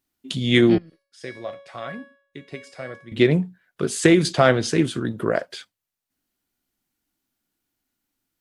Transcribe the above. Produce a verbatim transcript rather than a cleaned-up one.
you mm-hmm. save a lot of time. It takes time at the beginning, but saves time and saves regret.